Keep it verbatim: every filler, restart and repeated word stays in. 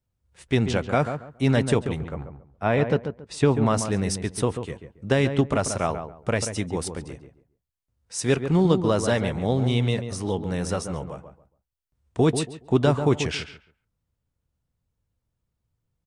В пинджаках и на тепленьком. А этот все в масляной спецовке, да и ту просрал, прости господи. Сверкнула глазами молниями злобная зазноба. Поть, куда хочешь.